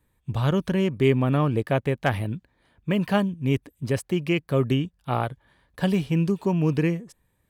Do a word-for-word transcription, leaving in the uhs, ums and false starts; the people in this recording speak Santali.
ᱵᱷᱟᱨᱚᱛ ᱨᱮ ᱵᱮᱼᱢᱟᱱᱟᱣ ᱞᱮᱠᱟᱛᱮ ᱛᱟᱦᱮᱱ, ᱢᱮᱱᱠᱷᱟᱱ ᱱᱤᱛ ᱡᱟᱹᱥᱛᱤ ᱜᱮ ᱠᱟᱹᱣᱰᱤ ᱟᱨ ᱠᱷᱟᱹᱞᱤ ᱦᱤᱱᱫᱩ ᱠᱚ ᱢᱩᱫᱽᱨᱮ